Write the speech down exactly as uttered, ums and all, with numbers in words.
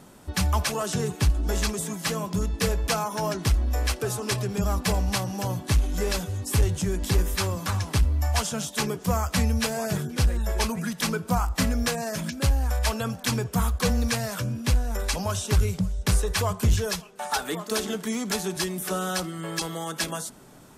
Encouragé, mais je me souviens de tes paroles. Personne ne t'aimera comme maman. Yeah, c'est Dieu qui est fort. On change tout mais pas une mère. On oublie tout mais pas une mère. On aime tout mais pas comme une mère. Maman chérie, c'est toi que j'aime. Avec toi je n'ai plus besoin d'une femme. Maman t'es ma